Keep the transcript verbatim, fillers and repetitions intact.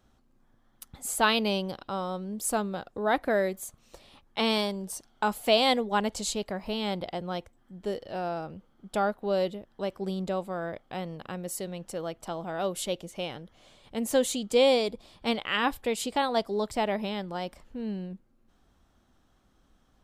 signing um some records, and a fan wanted to shake her hand, and like the um Darkwood like leaned over, and I'm assuming to like tell her, oh, shake his hand. And so she did, and after she kind of like looked at her hand like, hmm